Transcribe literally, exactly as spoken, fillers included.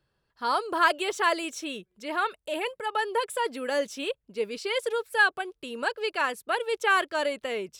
हम भाग्यशाली छी जे हम एहन प्रबंधकसँ जुड़ल छी जे विशेष रूपसँ अपन टीमक विकास पर विचार करैत अछि।